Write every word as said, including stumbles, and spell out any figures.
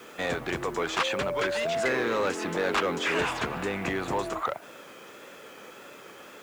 Три побольше, чем на пристани. Заявила себе громче выстрел. Деньги из воздуха.